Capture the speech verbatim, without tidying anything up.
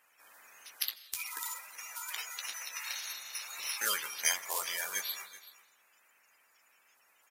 Really good sample, yeah. This